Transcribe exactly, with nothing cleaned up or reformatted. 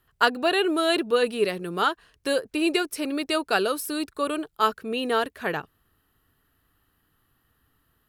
اکبرن مٲرۍ بٲغی رہنما تہٕ تہنٛدٮ۪و ژھنمٕتٮ۪و کلو سۭتۍ کوٚرُن اکھ مینار کھڑا۔